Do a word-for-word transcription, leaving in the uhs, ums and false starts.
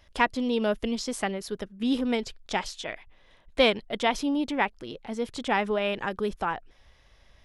Captain Nemo finished his sentence with a vehement gesture. Then, addressing me directly, as if to drive away an ugly thought,